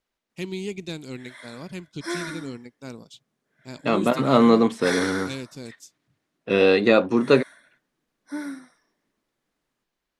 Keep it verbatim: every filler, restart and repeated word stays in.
Hem iyiye giden örnekler var, hem kötüye giden örnekler var. Yani o Ya ben yüzden anladım seni. Hı. evet, evet. Ee, ya burada